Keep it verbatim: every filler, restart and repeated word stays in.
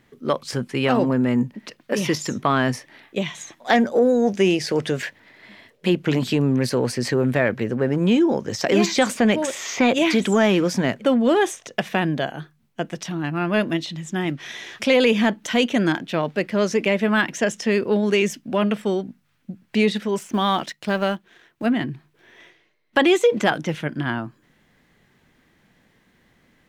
lots of the young oh, women, assistant yes. buyers. Yes. And all the sort of people in human resources who invariably the women knew all this. It yes. was just an well, accepted yes. way, wasn't it? The worst offender at the time, I won't mention his name, clearly had taken that job because it gave him access to all these wonderful, beautiful, smart, clever women. But is it that different now?